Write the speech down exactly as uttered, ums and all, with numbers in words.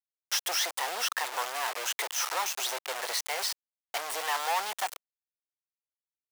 Στους Ιταλούς καρμπονιάρους και τους Ρώσους δεκεμβριστές ενδυναμώνει τα